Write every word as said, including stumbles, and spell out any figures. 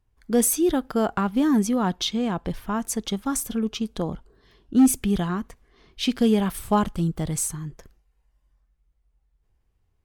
Găsiră că avea în ziua aceea pe față ceva strălucitor, inspirat și că era foarte interesant.